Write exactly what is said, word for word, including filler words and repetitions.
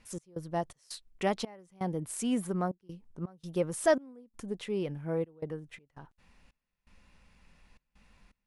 As he was about to stretch out his hand and seize the monkey, the monkey gave a sudden leap to the tree and hurried away to the treetop.